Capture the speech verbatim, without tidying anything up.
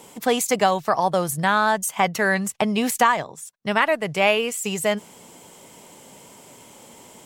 place to go for all those nods, head turns, and new styles. No matter the day, season,